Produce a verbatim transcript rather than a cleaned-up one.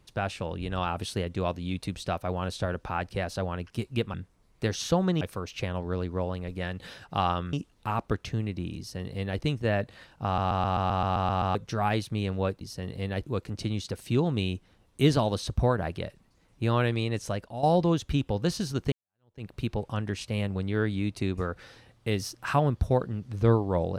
special. You know, obviously I do all the YouTube stuff. I want to start a podcast. I want to get, get my, there's so many, my first channel really rolling again, um, opportunities. And, and I think that, uh, what drives me and what, and, and I, what continues to fuel me is all the support I get. You know what I mean? It's like all those people, this is the thing I don't think people understand when you're a YouTuber, is how important their role